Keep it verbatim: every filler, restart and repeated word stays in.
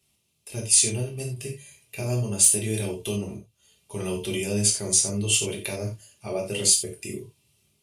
Tradicionalmente, cada monasterio era autónomo, con la autoridad descansando sobre cada abad respectivo.